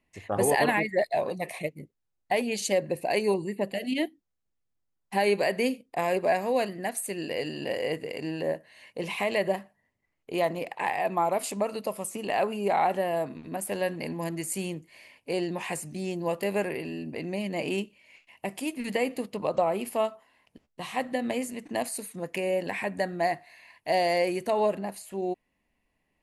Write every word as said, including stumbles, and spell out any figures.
بس فهو انا برضو. عايزه اقول لك حاجه، اي شاب في اي وظيفه تانية هيبقى ده هيبقى هو نفس ال ال ال الحاله ده. يعني ما اعرفش برضو تفاصيل قوي على مثلا المهندسين، المحاسبين، واتيفر المهنه ايه. اكيد بدايته بتبقى ضعيفه لحد ما يثبت نفسه في مكان، لحد ما آه، يطور نفسه.